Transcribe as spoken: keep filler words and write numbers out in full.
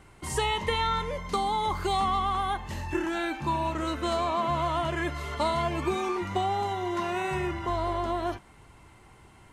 Se te antoja recordar algún